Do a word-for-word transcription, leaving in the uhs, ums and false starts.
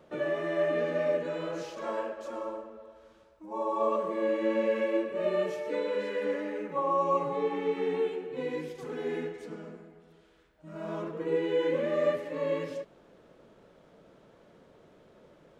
Jede Stätte, wohin ich geh, wohin ich trete, erblick ich